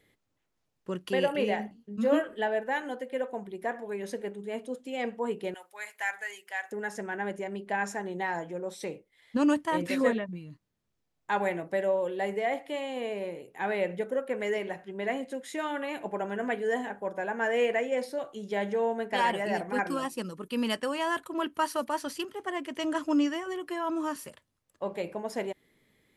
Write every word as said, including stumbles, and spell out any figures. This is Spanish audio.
Pero Porque, mira, eh, yo ujú, la verdad no te quiero complicar porque yo sé que tú tienes tus tiempos y que no puedes estar dedicarte una semana metida en mi casa ni nada, yo lo sé. no, no es tanto igual, Entonces, amiga. ah, bueno, pero la idea es que, a ver, yo creo que me den las primeras instrucciones o por lo menos me ayudes a cortar la madera y eso y ya yo me Claro, encargaría y de después tú vas armarlo. haciendo, porque mira, te voy a dar como el paso a paso siempre para que tengas una idea de lo que vamos a hacer. Ok, ¿cómo sería?